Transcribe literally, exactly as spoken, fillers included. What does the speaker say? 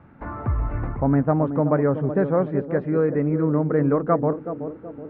Comenzamos con varios sucesos, y es que ha sido detenido un hombre en Lorca por